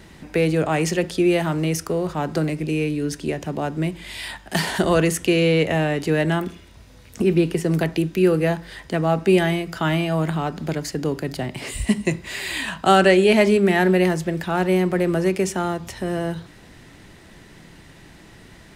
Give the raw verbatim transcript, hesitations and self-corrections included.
पे जो आइस रखी हुई है हमने इसको हाथ धोने के लिए यूज़ किया था बाद में। और इसके जो है ना ये भी एक किस्म का टिप हो गया, जब आप भी आएँ खाएं और हाथ बर्फ़ से धो कर जाएँ। और ये है जी, मैं और मेरे हस्बैंड खा रहे हैं बड़े मज़े के साथ।